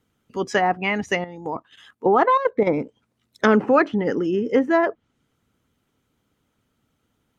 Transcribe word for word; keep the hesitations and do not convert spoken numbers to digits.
people to Afghanistan anymore. But what I think, unfortunately, is that